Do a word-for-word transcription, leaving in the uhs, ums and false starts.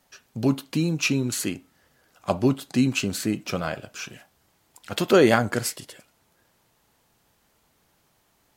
Buď tým, čím si. A buď tým, čím si, čo najlepšie. A toto je Ján Krstiteľ.